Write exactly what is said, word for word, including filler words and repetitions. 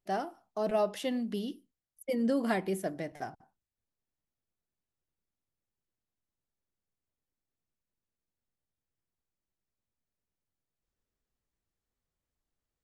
और option B Sindhu घाटी सभ्यता।